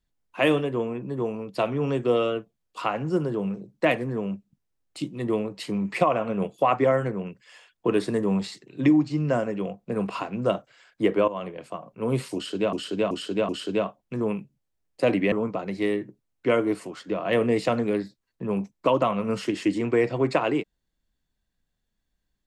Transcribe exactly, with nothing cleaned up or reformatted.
还有那种那种咱们用那个盘子那种带着那种挺那种挺漂亮那种花边儿那种，或者是那种鎏金呐、那种那种盘子，也不要往里面放，容易腐蚀掉，腐蚀掉，腐蚀掉，腐蚀掉那种在里边容易把那些边儿给腐蚀掉。还有那像那个那种高档的那种水水晶杯，它会炸裂。